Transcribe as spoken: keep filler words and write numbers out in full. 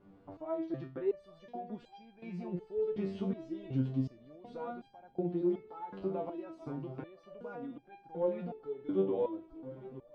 a faixa de preços de combustíveis e um fundo de subsídios que seriam usados para conter o impacto da variação do preço do barril do petróleo e do câmbio do dólar.